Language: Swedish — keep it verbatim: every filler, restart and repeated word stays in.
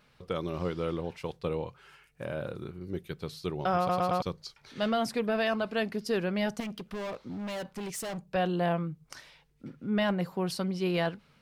Det är några höjdare eller hotshottare och eh, mycket testosteron. Ja. Så, så, så att... Men man skulle behöva ändra på den kulturen. Men jag tänker på med till exempel eh, människor som ger